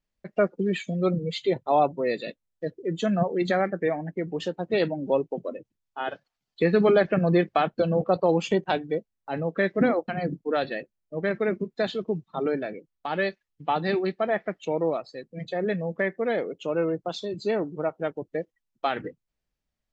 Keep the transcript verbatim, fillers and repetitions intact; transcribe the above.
একটা খুবই সুন্দর মিষ্টি হাওয়া বয়ে যায়। এর এর জন্য ওই জায়গাটাতে অনেকে বসে থাকে এবং গল্প করে। আর যেহেতু বললে একটা নদীর পার, তো নৌকা তো অবশ্যই থাকবে। আর নৌকায় করে ওখানে ঘোরা যায়। নৌকায় করে ঘুরতে আসলে খুব ভালোই লাগে। পারে বাঁধের ওই পারে একটা চরও আছে, তুমি চাইলে নৌকায় করে ওই চরের ওই পাশে যে ঘোরাফেরা করতে পারবে।